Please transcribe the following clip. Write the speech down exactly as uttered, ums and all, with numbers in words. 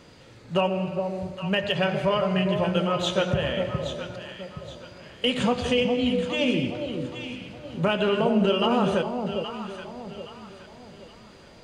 Dan met de hervorming van de maatschappij. Ik had geen idee waar de landen lagen.